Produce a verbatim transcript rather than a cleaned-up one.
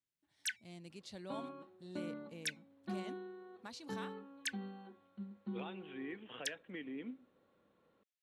נגיד שלום ל... כן? מה שמך? רן זיו, חיית מילים.